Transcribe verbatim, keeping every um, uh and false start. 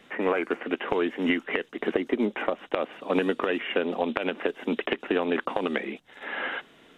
Labour for the Tories and UKIP because they didn't trust us on immigration, on benefits, and particularly on the economy.